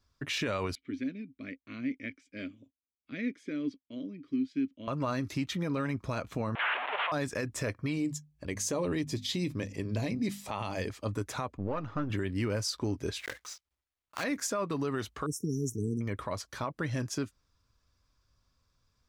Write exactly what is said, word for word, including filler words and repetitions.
Our show is presented by I X L. I X L's all-inclusive online teaching and learning platform simplifies EdTech needs and accelerates achievement in ninety-five of the top one hundred U S school districts. I X L delivers personalized learning across a comprehensive